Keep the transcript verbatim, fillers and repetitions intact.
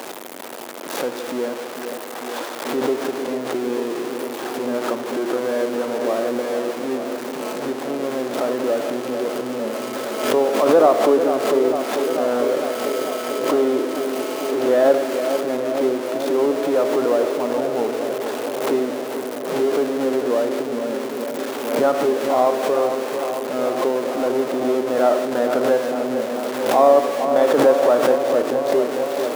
Search किया, ये देख सकते हैं कि ये मेरा कंप्यूटर है, मेरा मोबाइल है, ये जितनी मैंने सारी डिवाइसेस मुझे अपनी है। तो अगर आपको इसमें से कोई गैर यानी कि किसी और की आपको डिवाइस मालूम हो कि ये तो जी मेरी डिवाइस नहीं है, या फिर आप को लगे कि ये मेरा मैक एड्रेस नहीं है, आप मैक एड्रेस वाईफाई सेटिंग से